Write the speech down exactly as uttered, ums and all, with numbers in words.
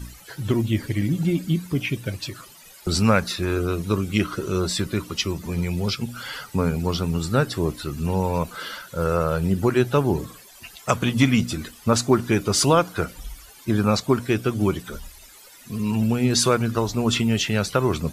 других религий и почитать их? Знать других святых почему мы не можем. Мы можем знать, вот, но э, не более того. Определитель, насколько это сладко или насколько это горько, мы с вами должны очень-очень осторожно